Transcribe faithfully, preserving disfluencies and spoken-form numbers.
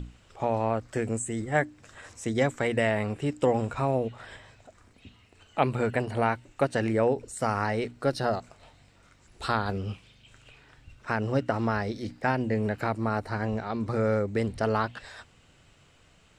พอถึงสี่แยกสี่แยกไฟแดงที่ตรงเข้าอำเภอกันทะลักก็จะเลี้ยวซ้ายก็จะผ่านผ่านห้วยตาไม้อีกด้านหนึ่งนะครับมาทางอำเภอเบญจลักษณ์